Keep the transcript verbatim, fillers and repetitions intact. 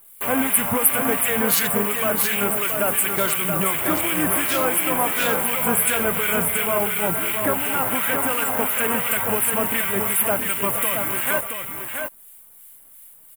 А люди просто хотели жить, улыбаться и наслаждаться каждым днем. Кому не сиделось дома, блядь, лучше стены бы раздевал лбом. Кому нахуй хотелось повторить, так вот смотри, блядь, и ставь на повтор.